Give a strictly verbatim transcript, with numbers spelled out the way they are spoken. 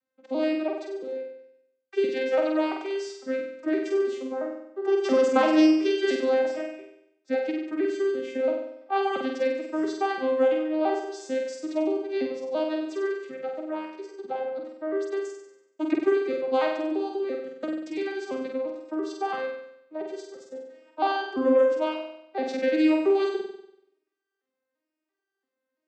Peaches are Rockies, great, great choice from our choice nominee, Peaches Glass, executive producer of the show. Already take the first bite, already realize I'm six. The total of the game was eleven to three, three nothing Rockies in the bottom of the first. It's looking pretty good. The live total all the way up to thirteen. I just wanted to go with the first bite. And I just missed it. Uh, Brewers, well, actually maybe the over was the